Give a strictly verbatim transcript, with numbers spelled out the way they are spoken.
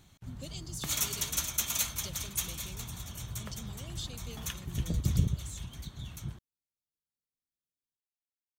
Good industry leading, difference making, and tomorrow shaping on your to-do list.